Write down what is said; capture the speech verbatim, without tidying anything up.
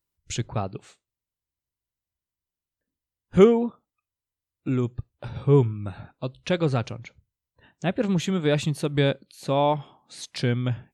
przykładów. Who lub whom. Od czego zacząć? Najpierw musimy wyjaśnić sobie, co z czym